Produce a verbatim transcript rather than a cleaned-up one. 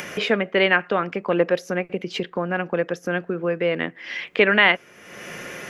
riesci a mettere in atto anche con le persone che ti circondano, con le persone a cui vuoi bene, che non è